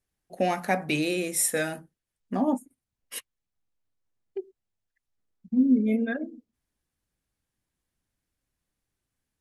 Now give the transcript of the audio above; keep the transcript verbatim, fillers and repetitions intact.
com a cabeça. Nossa, menina.